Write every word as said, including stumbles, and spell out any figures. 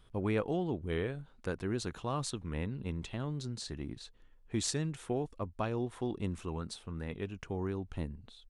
We are all aware that there is a class of men in towns and cities who send forth a baleful influence from their editorial pens.